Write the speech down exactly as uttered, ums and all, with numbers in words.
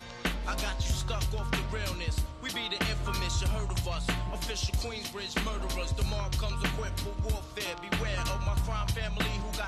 I got you stuck off the realness. We be the infamous, you heard of us. Official Queensbridge murderers. The mob comes equipped for warfare. Beware of my crime family who got